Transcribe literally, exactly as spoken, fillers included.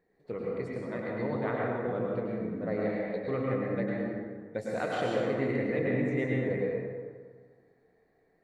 قلت له ركزت معاه كان هو جعان وبقاله كتير مريح، الكولر كان متاكل، بس قفشه الوحيد اللي كان دايما ينزل يعمل مجهود.